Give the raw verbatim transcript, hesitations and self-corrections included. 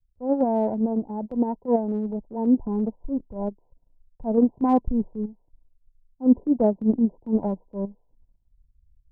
Stir well and then add the macaroni with one pound of sweetbreads cut in small pieces and two dozen eastern oysters.